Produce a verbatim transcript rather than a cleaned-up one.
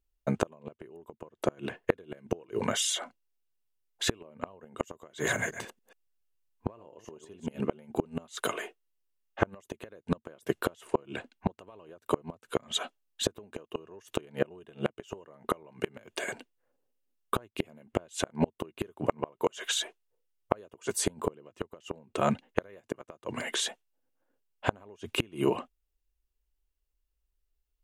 hän talon läpi ulkoportaille edelleen puoliunessa. Silloin aurinko sokaisi hänet. Valo osui silmien väliin kuin naskali. Hän nosti kädet nopeasti kasvoille, mutta valo jatkoi matkaansa. Se tunkeutui rustojen ja luiden läpi suoraan kallon pimeyteen. Kaikki hänen päässään muuttui kirkuvan valkoiseksi. Ajatukset sinkoilivat joka suuntaan ja räjähtivät atomeiksi. Hän halusi kiljua.